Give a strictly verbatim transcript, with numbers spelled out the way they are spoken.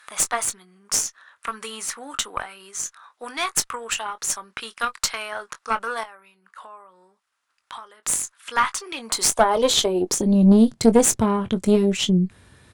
Their specimens from these waterways or nets brought up some peacock-tailed labellarian coral polyps flattened into stylish shapes and unique to this part of the ocean.